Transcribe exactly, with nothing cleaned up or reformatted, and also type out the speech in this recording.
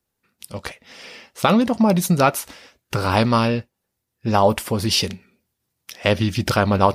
Okay, sagen wir doch mal diesen Satz dreimal laut vor sich hin. Hä, wie, wie dreimal laut